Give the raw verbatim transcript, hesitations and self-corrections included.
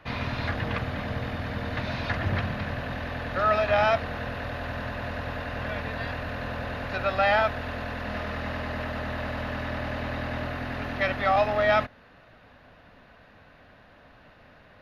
Curl it up. To the left. It's going to be all the way up.